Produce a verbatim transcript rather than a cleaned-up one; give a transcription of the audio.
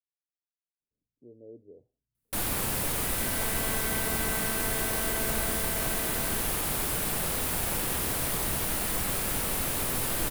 your major.